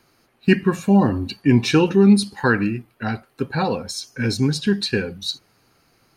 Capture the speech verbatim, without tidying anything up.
He performed in "Children's Party at the Palace" as Mister Tibbs.